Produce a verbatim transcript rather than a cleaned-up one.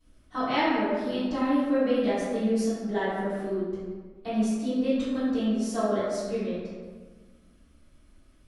However, he entirely forbade us the use of blood for food, and esteemed it to contain the soul and spirit.